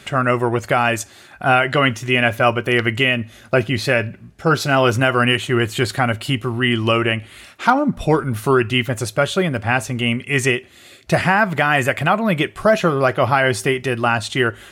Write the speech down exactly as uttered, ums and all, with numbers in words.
turnover with guys uh, going to the N F L, but they have, again, like you said, personnel is never an issue. It's just kind of keep reloading. How important for a defense, especially in the passing game, is it to have guys that can not only get pressure like Ohio State did last year,